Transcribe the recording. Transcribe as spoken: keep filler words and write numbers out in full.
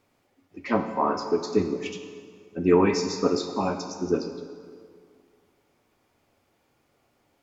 The campfires were extinguished, and the oasis felt as quiet as the desert.